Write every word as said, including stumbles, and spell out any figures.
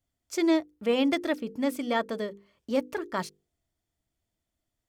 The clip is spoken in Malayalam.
അച്ഛന് വേണ്ടത്ര ഫിറ്റ്നസ് ഇല്ലാത്തത് എത്ര കഷ്